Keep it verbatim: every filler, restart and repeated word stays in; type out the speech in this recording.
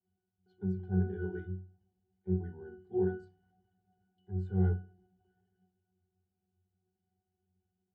spent some time in Italy, and we were in Florence. And so I